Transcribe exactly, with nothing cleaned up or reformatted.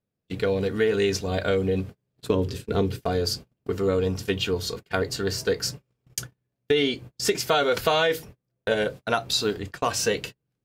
you go on, it really is like owning twelve different amplifiers with their own individual sort of characteristics. The sixty-five oh five, uh, an absolutely classic